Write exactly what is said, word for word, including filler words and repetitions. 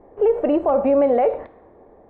free for women-led